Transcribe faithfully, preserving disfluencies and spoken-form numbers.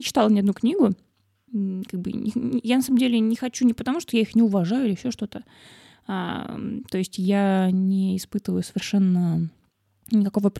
не читала ни одну книгу. Как бы, я на самом деле не хочу не потому, что я их не уважаю или еще что-то. А, то есть я не испытываю совершенно никакого